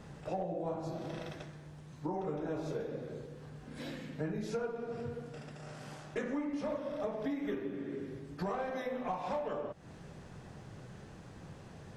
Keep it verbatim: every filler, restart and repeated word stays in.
Paul Watson wrote an essay, and he said, if we took a vegan driving a Hummer